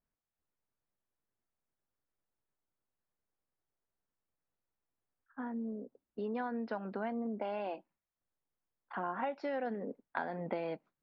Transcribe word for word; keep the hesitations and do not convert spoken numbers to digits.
한 이 년 정도 했는데 다 할 줄은 아는데